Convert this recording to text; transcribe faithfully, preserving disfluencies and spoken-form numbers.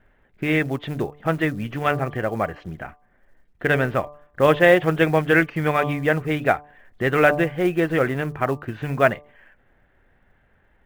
그의 모친도 현재 위중한 상태라고 말했습니다. 그러면서 러시아의 전쟁 범죄를 규명하기 위한 회의가 네덜란드 헤이그에서 열리는 바로 그 순간에